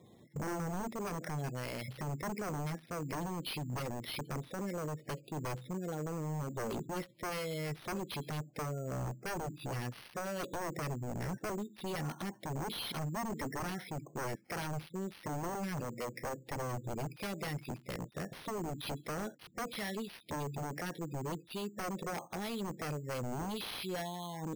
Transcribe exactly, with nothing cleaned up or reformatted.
Din momentul în care se întâmplă un astfel de incident și persoanele respective sună la unu unu doi, este solicitat poliția să intervină. Poliția atunci, având graficul transmis lunar de către Direcția de Asistență, solicită specialistul din cadrul direcției pentru a interveni și a